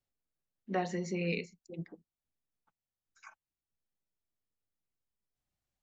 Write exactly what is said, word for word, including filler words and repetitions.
darse ese, ese tiempo.